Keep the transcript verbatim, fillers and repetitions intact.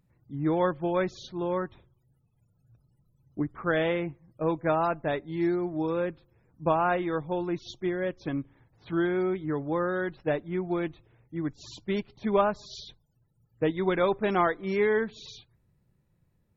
Your voice, Lord. We pray, O God, that You would, by Your Holy Spirit and through Your Word, that You would, you would speak to us, that You would open our ears,